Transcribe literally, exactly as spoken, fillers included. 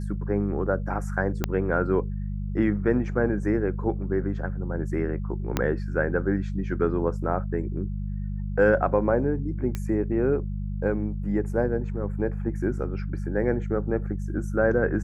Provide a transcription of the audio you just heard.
zu bringen oder das reinzubringen. Also, wenn ich meine Serie gucken will, will ich einfach nur meine Serie gucken, um ehrlich zu sein. Da will ich nicht über sowas nachdenken. Äh, aber meine Lieblingsserie, ähm, die jetzt leider nicht mehr auf Netflix ist, also schon ein bisschen länger nicht mehr auf Netflix ist, leider, ist